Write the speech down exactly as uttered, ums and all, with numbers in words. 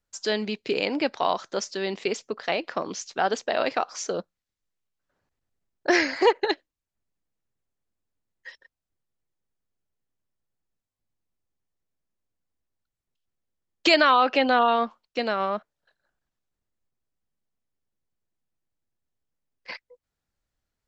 Hast du ein V P N gebraucht, dass du in Facebook reinkommst? War das bei euch auch so? Genau, genau, genau.